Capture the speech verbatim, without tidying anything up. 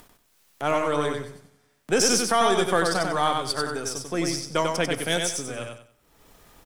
I don't really... This is probably the first time Rob has heard this, so please don't take offense to that.